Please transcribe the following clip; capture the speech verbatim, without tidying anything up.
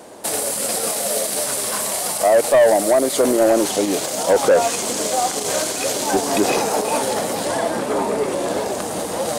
All right, follow them. One is for me and one is for you. Okay. Just, just.